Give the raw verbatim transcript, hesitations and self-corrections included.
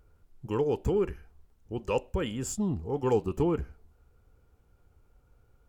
Glåtor. Hun datt på isen og glådde Tor.